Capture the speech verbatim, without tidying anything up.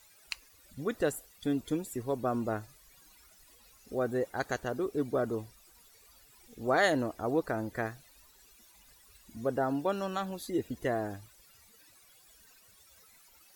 Buta tuntum si hɔ bamba. Wɔdze akatado egua do. Wɔayɛ no awokanka. Bɔdambɔ no n'ahosuo yɛ fitaa.